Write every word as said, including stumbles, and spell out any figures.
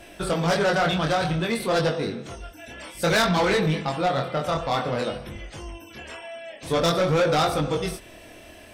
संभाजीराजा आणि माझ्या हिंदवी स्वराज्यातील सगळ्या मावळ्यांनी आपला रक्ताचा पाठ व्हायला, स्वतःचं घर दार संपत्ती